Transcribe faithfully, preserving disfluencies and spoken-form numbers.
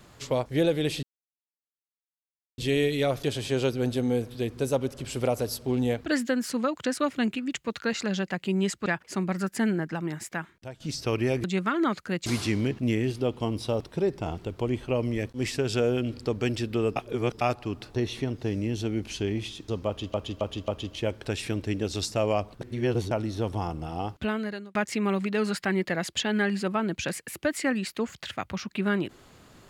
Wiele, wiele się dzieje. Ja cieszę się, że będziemy tutaj te zabytki przywracać wspólnie. Prezydent Suwałk Czesław Rękiewicz podkreśla, że takie niespodzianki są bardzo cenne dla miasta. Ta historia, spodziewalne odkrycie, widzimy, nie jest do końca odkryta. Te polichromie, myślę, że to będzie dodatkowy atut tej świątyni, żeby przyjść, zobaczyć, patrzeć, patrzeć, patrzeć, jak ta świątynia została uniwersalizowana. Plan renowacji malowideł zostanie teraz przeanalizowany przez specjalistów. Trwa poszukiwanie